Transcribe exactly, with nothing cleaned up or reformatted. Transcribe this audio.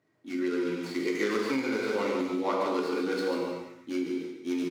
you really need to, if you're listening to this one and you want to listen to this one, you, you need